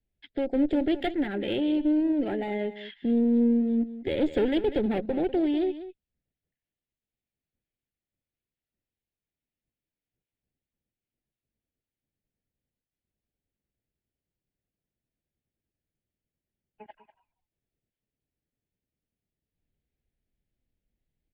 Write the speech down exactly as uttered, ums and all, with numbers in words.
Tôi cũng chưa biết cách nào để, gọi là, ừm, để xử lý cái trường hợp của bố tôi ấy.